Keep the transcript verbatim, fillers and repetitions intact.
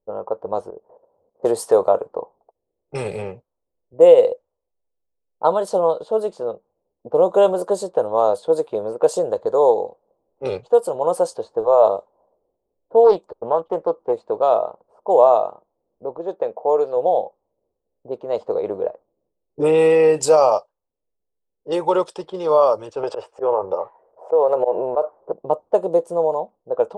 夜中ってまず減る必要があると。うんうん。で、あんまりその、正直その、どのくらい難しいってのは正直難しいんだけど、うん。一つの物差しとしては、トーイック 満点取ってる人が、スコアろくじゅってん超えるのもできない人がいるぐらい。えー、じゃあ、英語力的にはめちゃめちゃ必要なんだ。そう、でも、ま、全く別のもの。だから